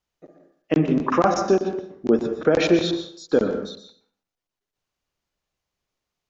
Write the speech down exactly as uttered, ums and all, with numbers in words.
and encrusted with precious stones.